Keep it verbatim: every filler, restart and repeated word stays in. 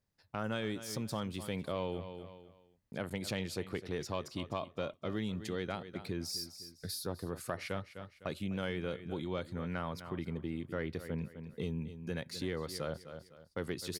I know sometimes you think, oh, everything's changed so quickly, it's hard to keep up, but I really enjoy that because it's like a refresher. Like, you know that what you're working on now is probably going to be very different in the next year or so, whether it's just